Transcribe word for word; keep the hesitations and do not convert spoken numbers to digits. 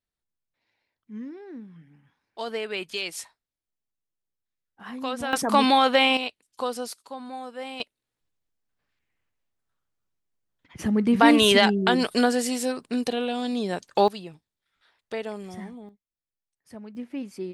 Mm. o de belleza. Ay, no, Cosas está muy... como de, cosas como de Está muy vanidad. Ah, no, difícil. no sé si eso entra la vanidad, obvio, pero no, Está, no. está muy difícil.